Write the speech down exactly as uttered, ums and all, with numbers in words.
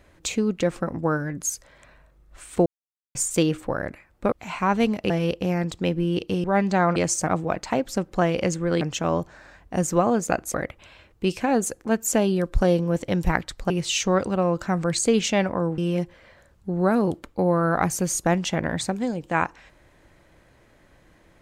two different words for a safe word. But having a play and maybe a rundown of what types of play is really essential, as well as that word. Because let's say you're playing with impact play, a short little conversation or a rope or a suspension or something like that.